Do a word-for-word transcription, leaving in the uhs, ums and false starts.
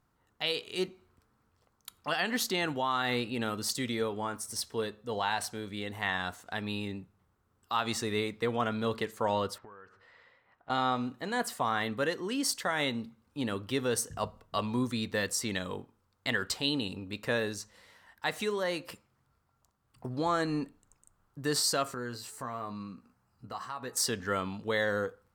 I, it, I understand why, you know, the studio wants to split the last movie in half. I mean, obviously they, they want to milk it for all it's worth. Um, and that's fine, but at least try and, you know, give us a, a movie that's, you know, entertaining, because I feel like, one, this suffers from the Hobbit syndrome, where